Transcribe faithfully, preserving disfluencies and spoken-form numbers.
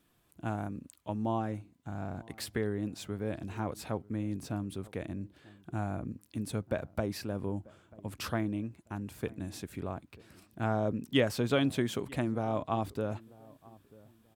um, on my uh, experience with it and how it's helped me in terms of getting um, into a better base level of training and fitness, if you like. Um, yeah, so Zone two sort of came about after